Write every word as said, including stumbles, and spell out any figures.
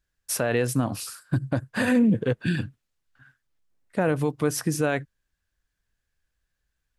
Sérias não. Cara, eu vou pesquisar.